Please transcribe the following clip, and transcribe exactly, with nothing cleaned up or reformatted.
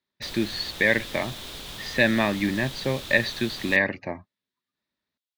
Estus sperta, se maljuneco estus lerta.